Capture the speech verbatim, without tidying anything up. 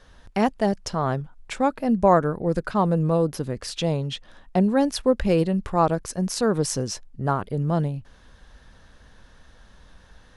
At that time, truck and barter were the common modes of exchange, and rents were paid in products and services, not in money.